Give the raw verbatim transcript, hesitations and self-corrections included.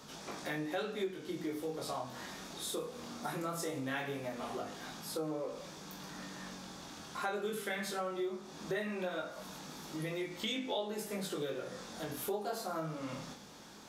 and help you to keep your focus on. So I'm not saying nagging and all that. So have a good friends around you. Then uh, when you keep all these things together and focus on